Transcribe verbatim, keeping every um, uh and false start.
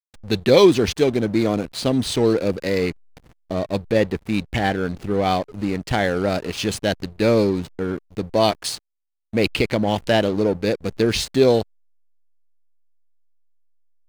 the does are still going to be on a, some sort of a uh, a bed to feed pattern throughout the entire rut. It's just that the does or the bucks may kick them off that a little bit, but they're still